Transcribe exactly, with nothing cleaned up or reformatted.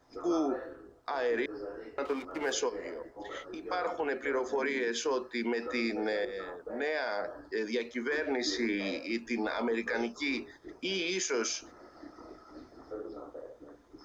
αερίου στην Ανατολική Μεσόγειο. Υπάρχουν πληροφορίες ότι με την νέα διακυβέρνηση, την αμερικανική ή ίσως